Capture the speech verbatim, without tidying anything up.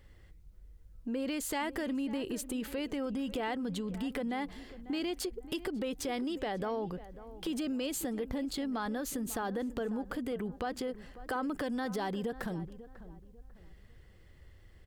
मेरे सैहकर्मी दे इस्तीफे ते ओह्दी गैर मजूदगी कन्नै मेरे च इक बेचैनी पैदा होग की जे में संगठन च मानव संसाधन प्रमुख दे रूपा च कम्म करना जारी रक्खङ।